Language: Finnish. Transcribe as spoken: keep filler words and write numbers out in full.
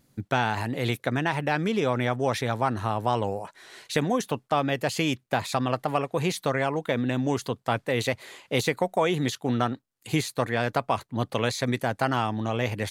päähän, eli me nähdään miljoonia vuosia vanhaa valoa. Se muistuttaa meitä siitä samalla tavalla kuin historian lukeminen muistuttaa, että ei se, ei se koko ihmiskunnan historia ja tapahtumat ole se, mitä tänä aamuna lehdestä